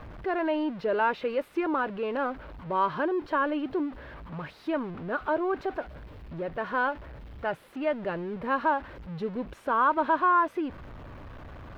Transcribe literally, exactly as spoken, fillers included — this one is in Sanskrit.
करनै मार्गेण वाहनं चालयितुं मह्यं न अरोचत, यतः तस्य गन्धः जुगुप्सावहः आसीत्।